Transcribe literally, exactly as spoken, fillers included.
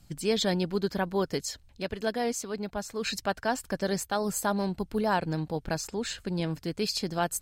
Где же они будут работать? Я предлагаю сегодня послушать подкаст, который стал самым популярным по прослушиваниям в две тысячи двадцать